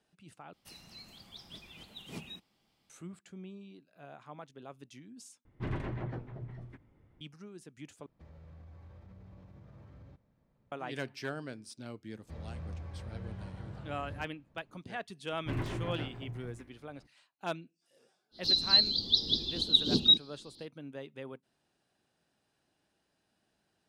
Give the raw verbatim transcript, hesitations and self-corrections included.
file. Prove to me uh, how much we love the Jews. Hebrew is a beautiful. Like, you know, Germans know beautiful languages, right? Well, I mean, but compared to German, surely Hebrew is a beautiful language. Um, at the time, this was a less controversial statement. They they would